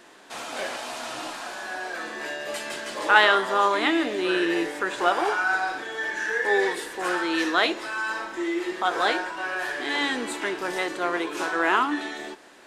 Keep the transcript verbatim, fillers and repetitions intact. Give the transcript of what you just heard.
Tiles all in in the first level. Holes for the light, hot light, and sprinkler heads already cut around.